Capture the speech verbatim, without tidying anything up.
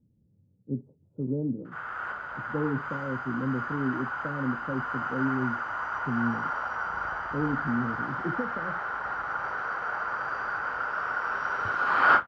It's surrendering. It's daily solitude. Number three, it's finding the place of daily community. Daily community. It's just us